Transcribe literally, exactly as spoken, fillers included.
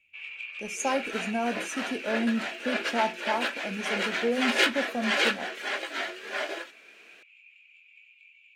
The site is now the city-owned Pritchard Park and is undergoing Superfund cleanup.